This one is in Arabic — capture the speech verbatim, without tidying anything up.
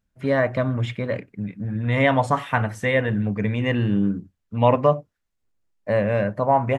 فيها كم مشكلة، إن هي مصحة نفسية للمجرمين المرضى. آه، طبعا